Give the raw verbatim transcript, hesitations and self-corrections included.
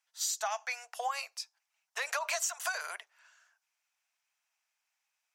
stopping point, then go get some food.